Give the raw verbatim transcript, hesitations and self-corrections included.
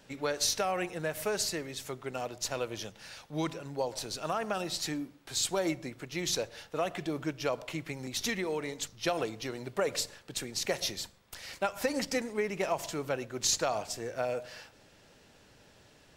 We're starring in their first series for Granada Television, Wood and Walters, and I managed to persuade the producer that I could do a good job keeping the studio audience jolly during the breaks between sketches. Now, things didn't really get off to a very good start. Uh,